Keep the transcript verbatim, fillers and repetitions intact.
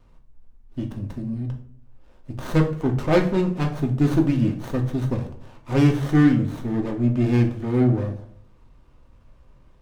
he continued, except for trifling acts of disobedience such as that. I assure you, sir, that we behaved very well.